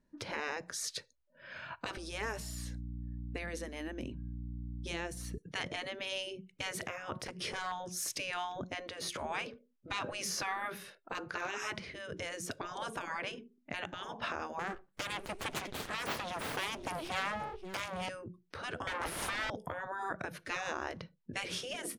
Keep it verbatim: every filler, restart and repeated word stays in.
context of, yes, there is an enemy. Yes, the enemy is out to kill, steal, and destroy. But we serve a God who is all authority and all power. And if you put your trust and your faith in Him, and you put on the full armor of God, that He is